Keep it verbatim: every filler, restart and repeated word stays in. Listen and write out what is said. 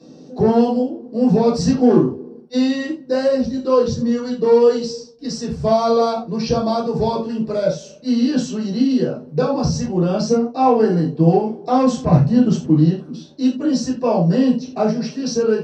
como um voto seguro. E desde dois mil e dois que se fala no chamado voto impresso. E isso iria dar uma segurança ao eleitor, aos partidos políticos e principalmente à justiça eleitoral.